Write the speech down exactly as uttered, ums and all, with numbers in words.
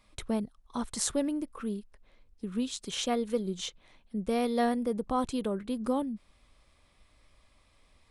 when, after swimming the creek, they reached the Shell village and there learned that the party had already gone.